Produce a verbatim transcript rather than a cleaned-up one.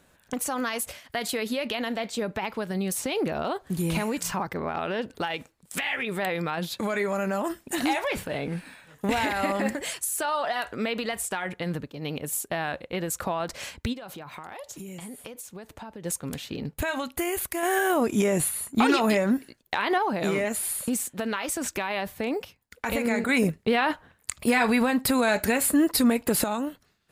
It's so nice that you're here again and that you're back with a new single. Yeah. Can we talk about it? Like, very, very much. What do you want to know? Everything. Well, so uh, maybe let's start in the beginning. It's, uh, it is called Beat of Your Heart, yes. and it's with Purple Disco Machine. Purple Disco, yes. You oh, know you, him. I know him. Yes. He's the nicest guy, I think. I in, think I agree. Yeah? Yeah, we went to uh, Dresden to make the song.